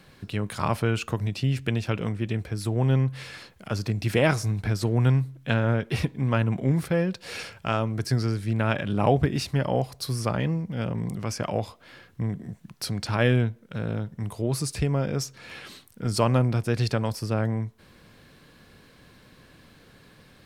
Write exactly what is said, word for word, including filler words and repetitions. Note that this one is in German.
Geografisch, kognitiv bin ich halt irgendwie den Personen, also den diversen Personen äh, in meinem Umfeld, ähm, beziehungsweise wie nah erlaube ich mir auch zu sein, ähm, was ja auch m, zum Teil äh, ein großes Thema ist, sondern tatsächlich dann auch zu sagen,